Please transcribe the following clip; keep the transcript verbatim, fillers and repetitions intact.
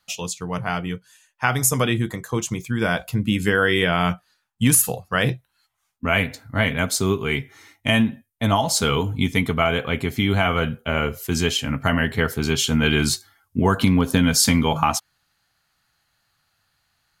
specialist or what have you. Having somebody who can coach me through that can be very uh, useful, right? Right, right, absolutely. And and also, you think about it, like if you have a, a physician, a primary care physician that is working within a single hospital,